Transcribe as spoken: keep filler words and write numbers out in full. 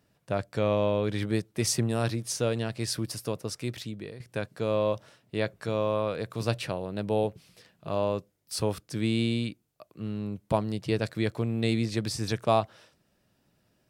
tak uh, když by ty si měla říct uh, nějaký svůj cestovatelský příběh, tak uh, jak uh, jako začal, nebo uh, co v tvý um, paměti je takový jako nejvíc, že by si řekla,